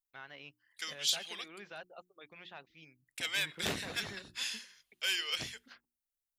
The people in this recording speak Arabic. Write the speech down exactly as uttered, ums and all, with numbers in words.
معناه ايه؟ كانوا آه ساعات بيشرحوا كانوا لك بيقولوا لي ساعات اصلا ما يكونوا مش عارفين، يعني ما كمان. يكونوا مش عارفين. ايوه ايوه.